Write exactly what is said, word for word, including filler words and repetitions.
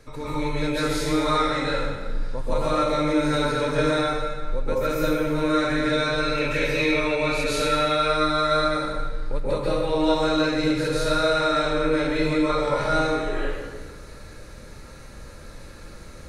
من نفس واحدة وخلق منها زوجها وبث منهما رجالا كثيرا ونساء واتقوا الله الذي تساءلون به والأرحام